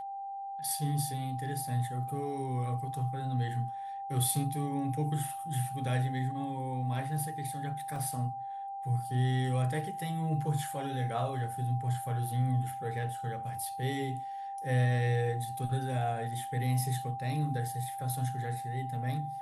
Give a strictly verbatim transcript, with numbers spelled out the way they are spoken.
Sim, sim, interessante. É o que eu, é o que eu tô fazendo mesmo. Eu sinto um pouco de dificuldade mesmo mais nessa questão de aplicação, porque eu até que tenho um portfólio legal, já fiz um portfóliozinho dos projetos que eu já participei, é, de todas as experiências que eu tenho, das certificações que eu já tirei também.